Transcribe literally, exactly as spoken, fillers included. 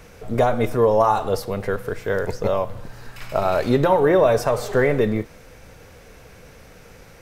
got me through a lot this winter for sure. So uh, you don't realize how stranded you